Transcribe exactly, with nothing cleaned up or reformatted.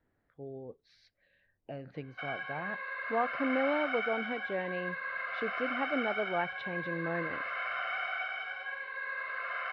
ports and things like that. While Camilla was on her journey, she did have another life-changing moment.